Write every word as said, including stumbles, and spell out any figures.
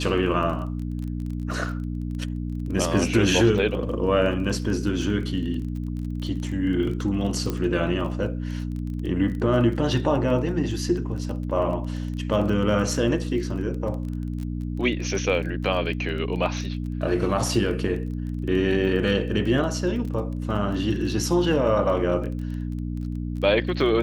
survivre à une espèce un de jeu, mortel, euh, ouais, une espèce de jeu qui qui tue tout le monde sauf le dernier en fait. Et Lupin, Lupin, j'ai pas regardé, mais je sais de quoi ça parle. Tu parles de la série Netflix, on est d'accord? Oui, c'est ça, Lupin avec euh, Omar Sy. Avec Omar Sy, ok. Et elle est, elle est bien la série ou pas? Enfin, j'ai, j'ai songé à la regarder. Bah écoute,